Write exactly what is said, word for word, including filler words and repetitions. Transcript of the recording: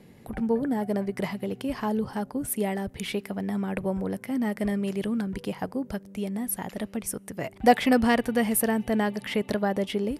ಕುಟುಂಬವು ನಾಗನ ವಿಗ್ರಹಗಳಿಗೆ ಹಾಲು ಹಾಗೂ ಸಿಯಾಳಾಭಿಷೇಕವನ್ನ ಮಾಡುವ ಮೂಲಕ ನಾಗನ ಮೇಲಿರೋ ನಂಬಿಕೆ ಹಾಗೂ ಭಕ್ತಿಯನ್ನ ಸಾದರಪಡಿಸುತ್ತಿವೆ. ದಕ್ಷಿಣ ಭಾರತದ ಹೆಸರಾಂತ ನಾಗಕ್ಷೇತ್ರವಾದ ಜಿಲ್ಲೆ